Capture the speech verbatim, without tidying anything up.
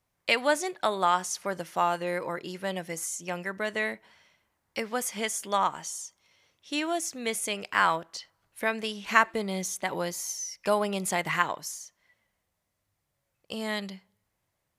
It wasn't a loss for the father or even of his younger brother, it was his loss. He was missing out from the happiness that was going inside the house. And